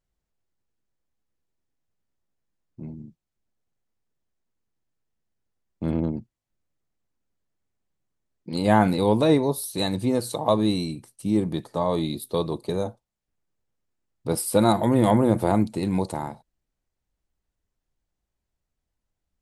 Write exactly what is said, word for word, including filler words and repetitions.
مم. مم. يعني والله بص، يعني في ناس صحابي كتير بيطلعوا يصطادوا كده، بس انا عمري عمري ما فهمت ايه المتعة.